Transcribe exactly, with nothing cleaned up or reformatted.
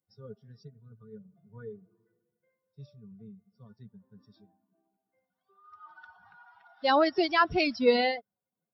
所有支持谢霆锋的朋友，我会继续努力做好自己本分，谢谢。两位最佳配角